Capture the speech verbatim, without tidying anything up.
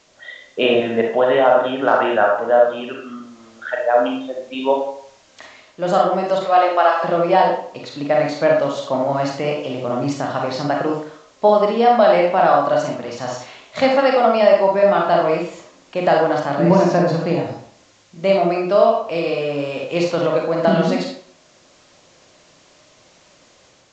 eh, le puede abrir la vida, puede abrir, mmm, generar un incentivo. Los argumentos que valen para Ferrovial, explican expertos como este, el economista Javier Santa Cruz, podrían valer para otras empresas. Jefa de Economía de COPE, Marta Ruiz, ¿qué tal? Buenas tardes. Buenas tardes, Sofía. De momento, eh, esto es lo que cuentan los expertos.